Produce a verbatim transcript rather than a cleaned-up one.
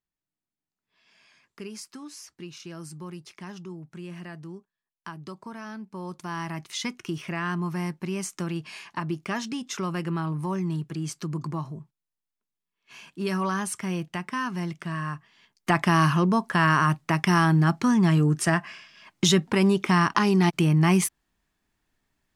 Kristus prišiel zboriť každú priehradu a do Korán pootvárať všetky chrámové priestory, aby každý človek mal voľný prístup k Bohu. Jeho láska je taká veľká, taká hlboká a taká naplňajúca, že preniká aj na tie najstaršie